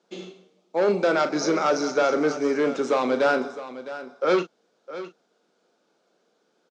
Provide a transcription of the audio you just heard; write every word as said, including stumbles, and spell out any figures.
on dənə bizim əzizlərimiz neyri intizam edən öz